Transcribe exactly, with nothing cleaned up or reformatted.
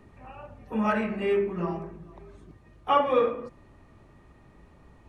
तुम्हारी नेक औलाद। अब